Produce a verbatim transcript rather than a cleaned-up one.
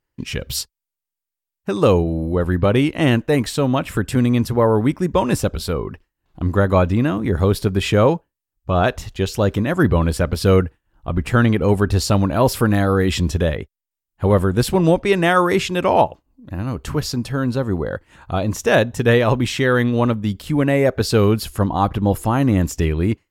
relationships. Hello, everybody, and thanks so much for tuning into our weekly bonus episode. I'm Greg Audino, your host of the show, but just like in every bonus episode, I'll be turning it over to someone else for narration today. However, this one won't be a narration at all. I don't know, twists and turns everywhere. Uh, instead, today I'll be sharing one of the Q and A episodes from Optimal Finance Daily